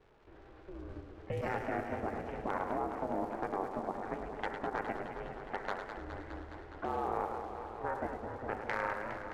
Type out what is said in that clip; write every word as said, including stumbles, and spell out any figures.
ก็มาเป็น